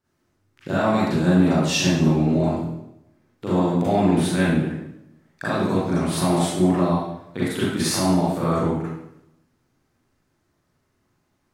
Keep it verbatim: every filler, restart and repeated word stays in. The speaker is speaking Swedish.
Det här var inte vänner jag hade känt någon månad. Det var barndomsvänner. Jag hade gått med dem i samma skola, växt upp i samma förort.